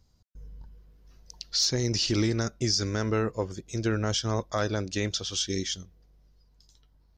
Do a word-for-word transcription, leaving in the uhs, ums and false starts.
Saint Helena is a member of the International Island Games Association.